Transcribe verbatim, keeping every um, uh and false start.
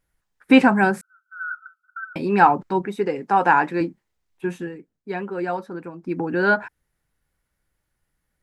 非常非常每一秒都必须得到达这个就是严格要求的这种地步，我觉得